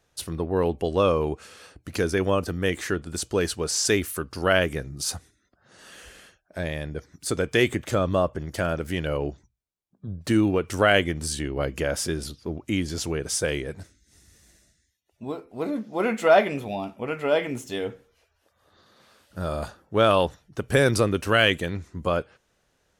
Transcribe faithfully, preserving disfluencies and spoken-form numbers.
from the world below because they wanted to make sure that this place was safe for dragons. And so that they could come up and kind of, you know, do what dragons do, I guess, is the easiest way to say it. What what do, what do dragons want? What do dragons do? Uh, well, depends on the dragon, but